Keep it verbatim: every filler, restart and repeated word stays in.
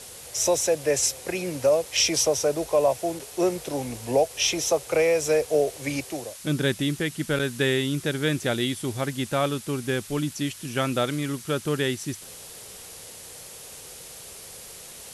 să se desprindă și să se ducă la fund într-un bloc și să creeze o viitură. Între timp, echipele de intervenție ale I S U Harghita, alături de polițiști, jandarmi, lucrători ai sistemului,